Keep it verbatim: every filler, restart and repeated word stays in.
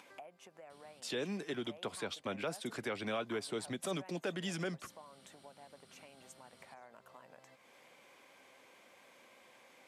tiennent et le docteur Serge Smadja, secrétaire général de S O S Médecins, ne comptabilise même plus.